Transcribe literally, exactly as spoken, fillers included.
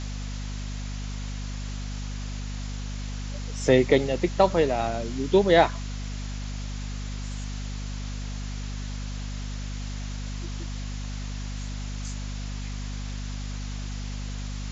Xê kênh TikTok hay là YouTube ấy à?